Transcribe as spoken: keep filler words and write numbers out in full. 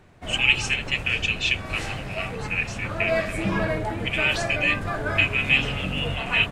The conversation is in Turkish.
Sonraki sene tekrar çalışıp kazandılar mesela istedikleri bölümü. Üniversitede ya ben mezun oldum.